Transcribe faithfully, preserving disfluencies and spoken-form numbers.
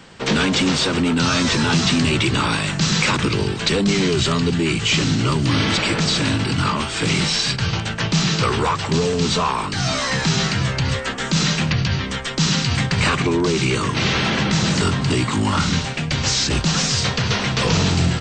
nineteen seventy-nine to nineteen eighty-nine. Capital, ten years on the beach and no one's kicked sand in our face. The rock rolls on. Capital Radio, the big one. Six. Oh.